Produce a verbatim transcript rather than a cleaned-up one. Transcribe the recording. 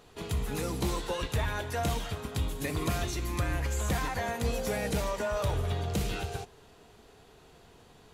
누구보다도 내 마지막 사랑이 되도록